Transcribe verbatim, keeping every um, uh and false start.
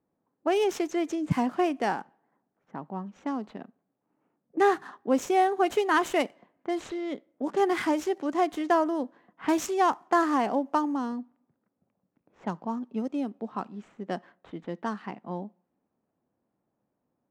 我也是最近才会的。小光笑着。那我先回去拿水，但是我可能还是不太知道路，还是要大海鸥帮忙。小光有点不好意思的指着大海鸥。